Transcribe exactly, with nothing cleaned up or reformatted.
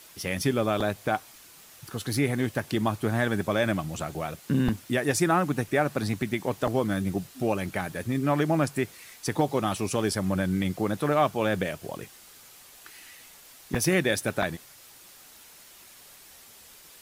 sen sillä lailla, että koska siihen yhtäkkiä mahtui ihan helvetin paljon enemmän musaa kuin L P. Mm. Ja, ja siinä aina kun tehtiin L P, niin siinä piti ottaa huomioon niin kuin puolen käänteet. Niin ne oli monesti, se kokonaisuus oli semmoinen, niin kuin, että oli A-puoli ja B-puoli. Ja C D:stä tätä ei